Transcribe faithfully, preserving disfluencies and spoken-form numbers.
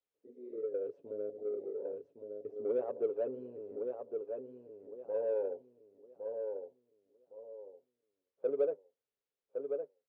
اسمه اسمه ايه عبد الغني اسمه ايه عبد الغني اه اه اه خلي بالك خلي بالك